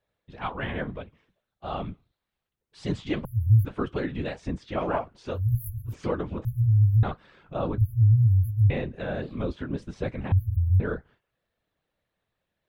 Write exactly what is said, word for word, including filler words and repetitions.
He just outran everybody. Um, since Jim, the first player to do that since Jim Brown. So sort of with now uh, with and uh, Mostert missed the second half. There.